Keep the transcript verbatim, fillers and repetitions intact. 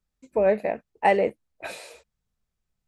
Je pourrais faire à l'aise.